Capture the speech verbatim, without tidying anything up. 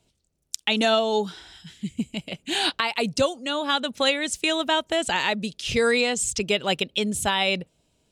I know I, I don't know how the players feel about this. I, I'd be curious to get like an inside